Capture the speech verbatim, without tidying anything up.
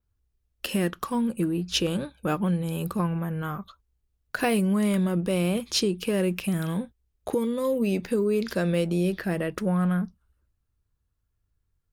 Ket kong i wi ceng wek oneni kong manok ka ingweye maber ci iketo i keno kun nongo wii pe wil ka medo iye kede atwana.